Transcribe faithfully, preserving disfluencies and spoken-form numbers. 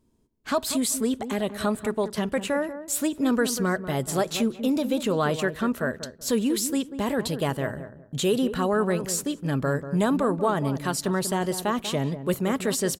Helps you sleep at a comfortable temperature? Sleep Number smart beds let you individualize your comfort, so you sleep better together. J D Power ranks Sleep Number number one in customer satisfaction with mattresses